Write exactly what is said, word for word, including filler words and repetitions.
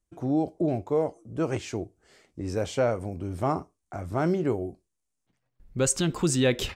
cours ou encore de réchaud. Les achats vont de vingt à vingt mille euros. Bastien Crouzillac.